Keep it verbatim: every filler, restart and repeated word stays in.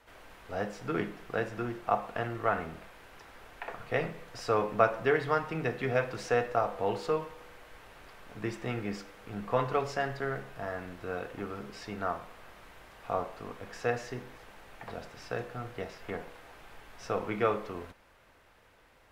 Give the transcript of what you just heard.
Let's do it. Let's do it up and running. Okay, so but there is one thing that you have to set up also. This thing is in Control Center, and uh, you will see now how to access it. Just a second. Yes, here. So we go to